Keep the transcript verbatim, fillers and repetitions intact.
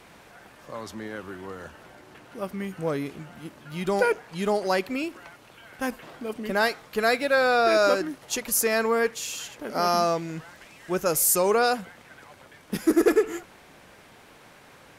Follows me everywhere. Love me. What? You, you, you don't Dad. you don't like me? Dad, love me. Can I can I get a Dad, chicken sandwich Dad, um with a soda?